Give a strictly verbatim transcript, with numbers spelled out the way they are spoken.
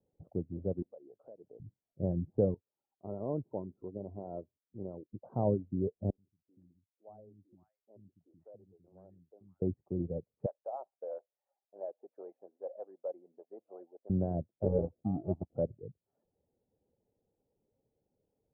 which is everybody accredited. And so on our own forms, we're going to have, you know, how is the entity, why is the entity accredited? And one of the things basically that's checked off there in that situation is that everybody individually within that L L C is accredited.